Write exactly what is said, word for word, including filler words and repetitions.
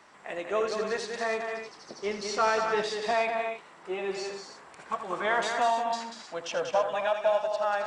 and it goes in this tank. Inside this tank is a couple of air stones, which are bubbling up all the time.